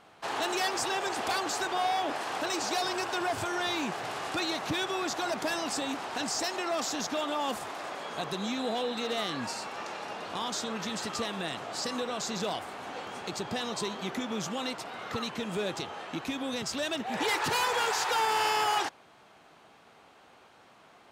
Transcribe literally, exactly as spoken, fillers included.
And Jens Lehmann's bounced the ball, and he's yelling at the referee. But Yakubu has got a penalty, and Senderos has gone off at the new Holgate ends. Arsenal reduced to ten men. Senderos is off. It's a penalty. Yakubu's won it. Can he convert it? Yakubu against Lehmann. Yakubu scores!